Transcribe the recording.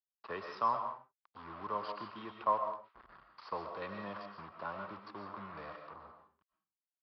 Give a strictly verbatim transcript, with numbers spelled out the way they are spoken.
Tessa Jura studiert hat, soll demnächst mit einbezogen werden.